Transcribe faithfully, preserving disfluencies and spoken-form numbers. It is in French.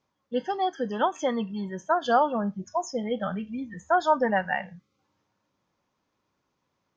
Les fenêtres de l'ancienne église Saint-Georges ont été transférées dans l'église Saint-Jean de Laval.